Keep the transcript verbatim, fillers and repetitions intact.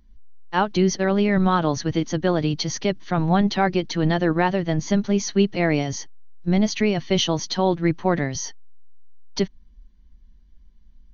outdoes earlier models with its ability to skip from one target to another rather than simply sweep areas, ministry officials told reporters.